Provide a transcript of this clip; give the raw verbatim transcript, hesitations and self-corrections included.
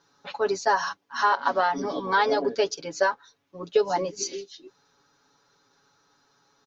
kuko rizaha abantu umwanya wo gutekereza mu buryo buhanitse